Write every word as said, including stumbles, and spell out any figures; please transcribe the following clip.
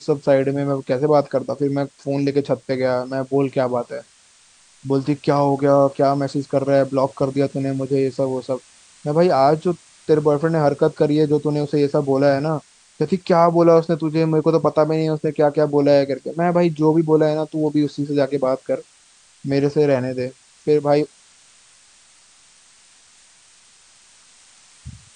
सब साइड में, मैं कैसे बात करता। फिर मैं फोन लेके छत पे गया, मैं बोल क्या बात है। बोलती क्या हो गया, क्या मैसेज कर रहा है, ब्लॉक कर दिया तूने मुझे, ये सब वो सब। मैं भाई आज जो तेरे बॉयफ्रेंड ने हरकत करी है, जो तूने उसे ये सब बोला है ना। कहती क्या बोला उसने तुझे, मेरे को तो पता भी नहीं है उसने क्या क्या बोला है करके। मैं भाई जो भी बोला है ना, तू वो भी उसी से जाके बात कर, मेरे से रहने दे। फिर भाई